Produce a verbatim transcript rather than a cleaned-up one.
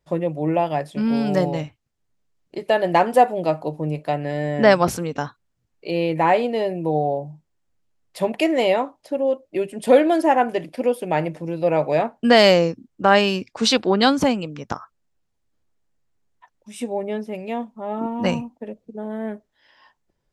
전혀 음, 몰라가지고 네네. 일단은 남자분 같고 네, 보니까는 맞습니다. 예, 나이는 뭐 젊겠네요. 트롯 요즘 젊은 사람들이 트롯을 많이 부르더라고요. 네, 나이 구십오 년생입니다. 구십오 년생요? 네. 아, 그랬구나.